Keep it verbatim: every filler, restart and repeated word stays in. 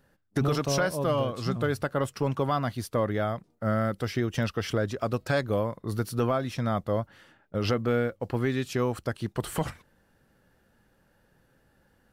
Tylko, no że to przez to, oddać, że no. to jest taka rozczłonkowana historia, to się ją ciężko śledzi, a do tego zdecydowali się na to, żeby opowiedzieć ją w taki potworny